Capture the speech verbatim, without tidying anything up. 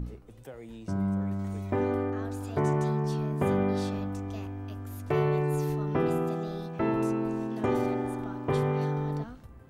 It's very easy, very quick. I would say to teachers that you should get experience from Mister Lee. No offence, but try harder.